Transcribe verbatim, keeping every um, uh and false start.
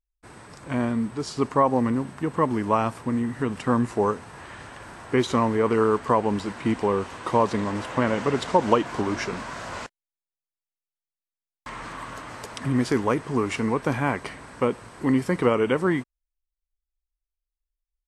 And this is a problem, and you'll, you'll probably laugh when you hear the term for it, based on all the other problems that people are causing on this planet, but it's called light pollution. And you may say, light pollution, what the heck? But when you think about it, every